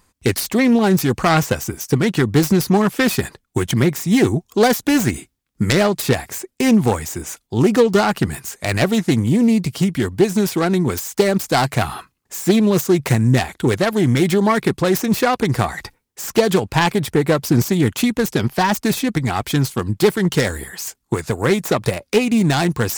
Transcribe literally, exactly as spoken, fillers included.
It streamlines your processes to make your business more efficient, which makes you less busy. Mail checks, invoices, legal documents, and everything you need to keep your business running with Stamps dot com. Seamlessly connect with every major marketplace and shopping cart. Schedule package pickups and see your cheapest and fastest shipping options from different carriers, with rates up to eighty-nine percent